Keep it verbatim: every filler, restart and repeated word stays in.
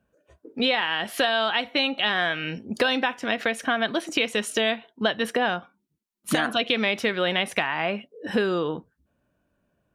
Yeah, so I think um, going back to my first comment, listen to your sister, let this go. Sounds yeah. like you're married to a really nice guy who